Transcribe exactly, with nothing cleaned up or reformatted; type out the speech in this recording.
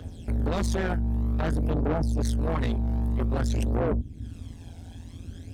Blesser hasn't been blessed this morning. Your blesser's broke.